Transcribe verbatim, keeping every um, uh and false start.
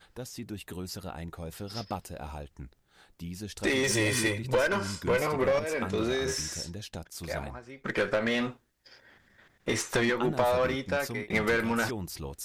dass sie durch größere Einkäufe Rabatte erhalten. Diese Strategie sí, sí, sí. Bueno, bueno, brother, entonces in der Stadt zu sein. Así, porque también estoy ocupado ahorita en verme una